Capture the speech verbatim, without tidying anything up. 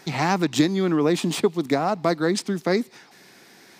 have a genuine relationship with God by grace through faith?